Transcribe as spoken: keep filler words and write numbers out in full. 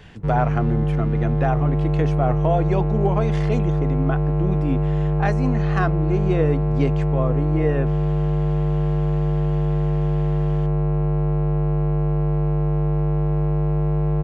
بر هم نمیتونم بگم، در حالی که کشورها یا گروه‌های خیلی خیلی معدودی از این حمله یکباره